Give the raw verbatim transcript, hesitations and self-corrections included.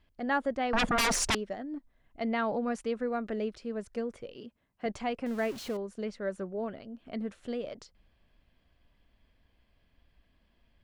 Another day with Stephen, and now almost everyone believed he was guilty, had taken Rachel's letter as a warning and had fled.